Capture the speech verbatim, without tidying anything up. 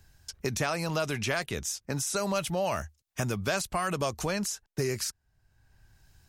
Italian leather jackets, and so much more. And the best part about Quince, they ex-